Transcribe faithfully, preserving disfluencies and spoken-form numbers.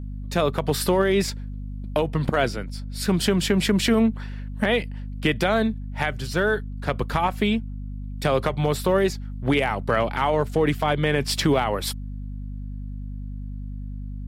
tell a couple stories, open presents. Shum, shum, shum, shum, shum, right? Get done, have dessert, cup of coffee, tell a couple more stories. We out, bro. Hour, forty-five minutes, two hours.